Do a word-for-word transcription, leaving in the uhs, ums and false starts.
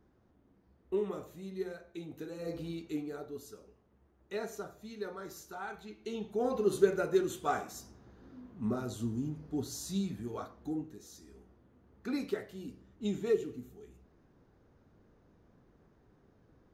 uma filha entregue em adoção. Essa filha mais tarde encontra os verdadeiros pais, mas o impossível aconteceu. Clique aqui e veja o que foi.